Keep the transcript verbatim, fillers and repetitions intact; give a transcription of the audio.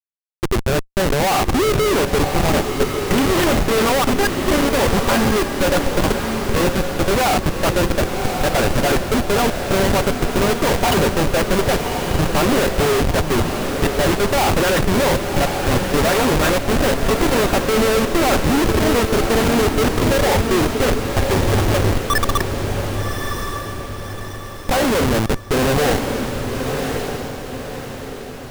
のはフードを取り組まれている。ビジネスというのは一つということを他にいただくと、それが例えば中で流れているそれをそのままとしてしまうと、あるのコンサートみたいに簡単に攻撃したとしたりとか、ペナルティの場合がございますので、そこの過程においては技術行動するこの部分ということを注意してやっていきます。最後になんですけれども、